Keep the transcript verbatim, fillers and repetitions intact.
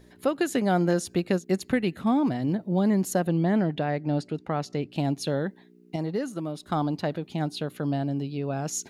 Focusing on this because it's pretty common, one in seven men are diagnosed with prostate cancer, and it is the most common type of cancer for men in the U S.